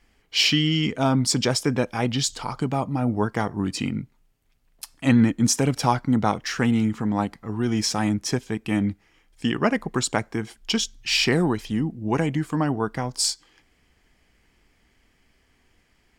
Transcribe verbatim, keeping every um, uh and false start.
she um, suggested that I just talk about my workout routine. And instead of talking about training from like a really scientific and theoretical perspective, just share with you what I do for my workouts.